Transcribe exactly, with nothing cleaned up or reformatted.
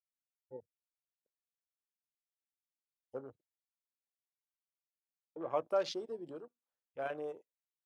Evet. Tabii. Tabii, hatta şeyi de biliyorum, yani